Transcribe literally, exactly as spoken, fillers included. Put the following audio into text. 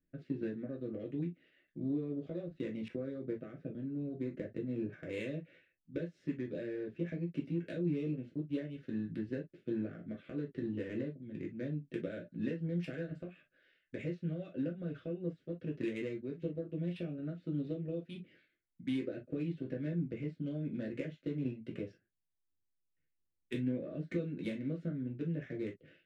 نفسه زي المرض العضوي و وخلاص يعني شوية وبيتعافى منّه وبيرجع تاني للحياة، بس بيبقى في حاجات كتير أوي هي اللي المفروض يعني في ال بالذات في الع مرحلة العلاج من الإدمان تبقى لازم يمشي عليها صح، بحيث إن هو لمّا يخلّص فترة العلاج ويفضل برضه ماشي على نفس النظام اللي هو فيه، بيبقى كويس وتمام بحيث إن هو ما يرجعش تاني للانتكاسة. إنه أصلًا يعني مثلًا من ضمن الحاجات